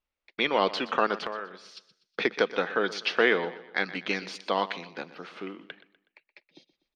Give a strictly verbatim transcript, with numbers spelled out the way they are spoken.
Meanwhile, two Carnotaurs picked up the herd's trail and began stalking them for food.